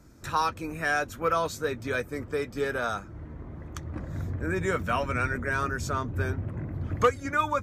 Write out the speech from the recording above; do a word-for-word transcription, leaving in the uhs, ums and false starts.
Talking Heads. What else do they do? I think they did a, did they do a Velvet Underground or something? But you know what